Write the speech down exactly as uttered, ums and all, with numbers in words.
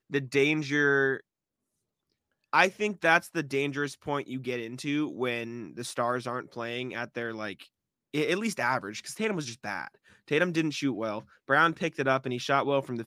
the danger. I think that's the dangerous point you get into when the stars aren't playing at their, like, at least average, because Tatum was just bad. Tatum didn't shoot well. Brown picked it up, and he shot well from the